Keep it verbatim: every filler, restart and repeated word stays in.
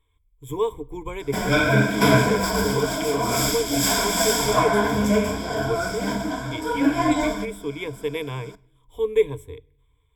যোৱা শুকুৰবাৰে চলি আছে নে নাই সন্দেহ আছে।